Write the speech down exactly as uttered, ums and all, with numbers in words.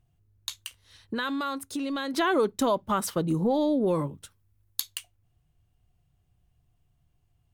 Na Mount Kilimanjaro tall pass for the whole world.